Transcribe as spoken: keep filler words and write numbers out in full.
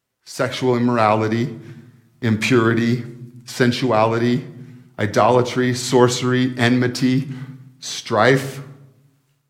sexual immorality, impurity, sensuality, idolatry, sorcery, enmity, strife,